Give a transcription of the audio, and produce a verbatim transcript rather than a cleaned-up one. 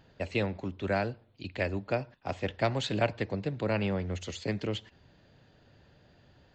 Acción cultural y Caeduca acercamos el arte contemporáneo en nuestros centros